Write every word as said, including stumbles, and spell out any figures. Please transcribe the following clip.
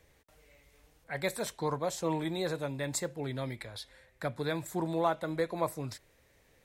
Aquestes corbes són línies de tendència polinòmiques, que podem formular també com a funcions.